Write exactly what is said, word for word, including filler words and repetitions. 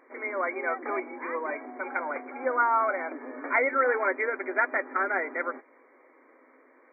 to me, like, you know, could you do, like, some kind of, like, feel out, and I didn't really want to do that because at that time I had never